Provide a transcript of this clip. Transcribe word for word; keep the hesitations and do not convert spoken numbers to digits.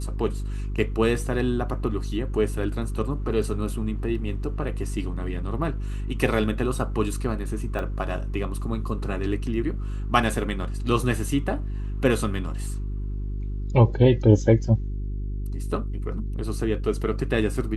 apoyos. Que puede estar en la patología, puede estar el trastorno, pero eso no es un impedimento para que siga una vida normal. Y que realmente los apoyos que va a necesitar para, digamos, como encontrar el equilibrio, van a ser menores. Los necesita, pero son menores. Ok, perfecto. ¿Listo? Y bueno, eso sería todo. Espero que te haya servido.